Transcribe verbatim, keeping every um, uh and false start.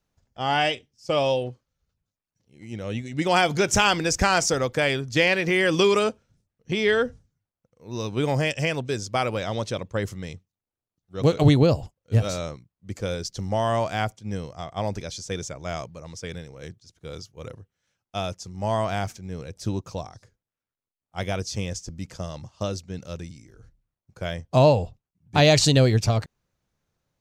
All right, so you know you, we gonna have a good time in this concert, okay? Janet here, Luda here. Look, we're gonna ha handle business. By the way, I want y'all to pray for me. Real well, we will, yes. Um, because tomorrow afternoon, I, I don't think I should say this out loud, but I'm gonna say it anyway, just because whatever. Uh, tomorrow afternoon at two o'clock, I got a chance to become husband of the year. Okay. Oh, I actually know what you're talking.